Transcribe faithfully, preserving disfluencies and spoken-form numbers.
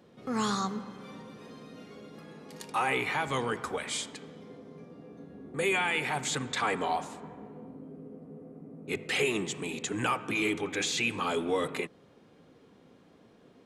Rom. I have a request. May I have some time off? It pains me to not be able to see my work in